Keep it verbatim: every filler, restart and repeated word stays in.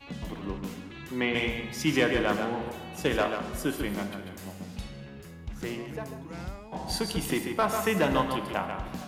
Mais s'il y a de l'amour, c'est là, se fait naturellement. C'est exactement ce qui s'est passé dans notre cas.